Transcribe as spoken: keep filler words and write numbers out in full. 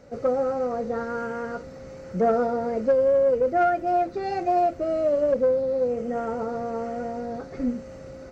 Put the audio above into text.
Doje, doje,